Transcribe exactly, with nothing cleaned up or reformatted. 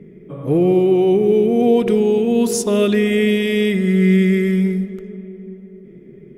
عود الصليب.